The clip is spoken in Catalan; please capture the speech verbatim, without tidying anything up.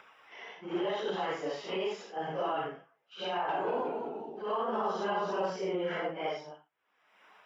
Diversos anys després, Anton, ja adult, torna als braus de la seva infantesa.